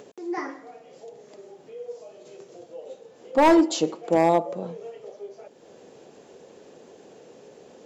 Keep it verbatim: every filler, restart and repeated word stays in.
пальчик папа